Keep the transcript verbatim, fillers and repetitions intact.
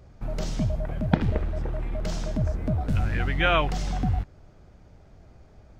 Uh, here we go.